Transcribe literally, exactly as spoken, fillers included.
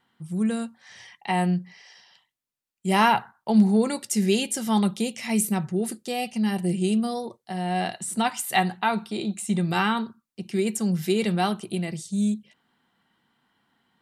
voelen. En ja, om gewoon ook te weten van oké, okay, ik ga eens naar boven kijken, naar de hemel, uh, 's nachts. En ah, oké, okay, ik zie de maan. Ik weet ongeveer in welke energie